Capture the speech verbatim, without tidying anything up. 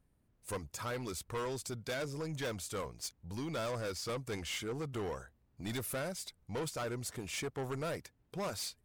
From timeless pearls to dazzling gemstones, Blue Nile has something she'll adore. Need it fast? Most items can ship overnight. Plus,